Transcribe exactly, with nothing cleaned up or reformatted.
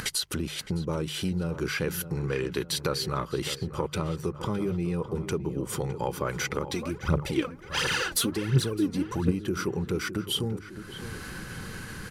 Berichtspflichten bei China-Geschäften meldet das Nachrichtenportal The Pioneer unter Berufung auf ein Strategiepapier. Zudem solle die politische Unterstützung